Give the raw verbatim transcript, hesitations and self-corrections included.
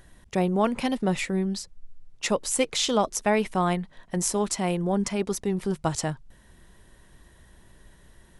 Drain one can of mushrooms. Chop six shallots very fine and sauté in one tablespoonful of butter.